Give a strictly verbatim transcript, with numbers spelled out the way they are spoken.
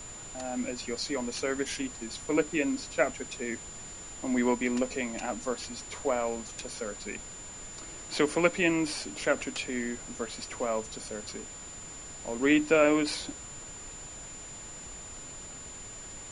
um, as you'll see on the service sheet, is Philippians chapter two, and we will be looking at verses twelve to thirty. So Philippians chapter two, verses twelve to thirty. I'll read those.